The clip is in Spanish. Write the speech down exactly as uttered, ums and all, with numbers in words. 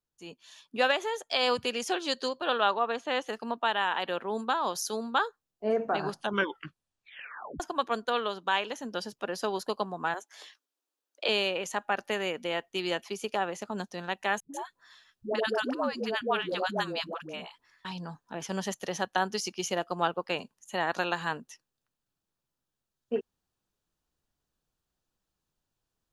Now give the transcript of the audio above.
Sí. Yo a veces eh, utilizo el YouTube, pero lo hago a veces es como para aerorumba o zumba. Epa, Me gusta más como pronto los bailes, entonces por eso busco como más eh, esa parte de, de actividad física a veces cuando estoy en la casa. ya, Pero ya, creo que me voy a ya, inclinar ya, por el ya, yoga ya, también ya, ya, porque, ya. ay no, a veces uno se estresa tanto y si quisiera como algo que sea relajante. Sí,